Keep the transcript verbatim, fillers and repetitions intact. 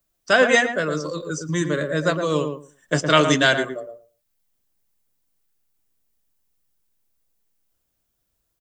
Sabe bien, pero es, es muy diferente, es algo extraordinario.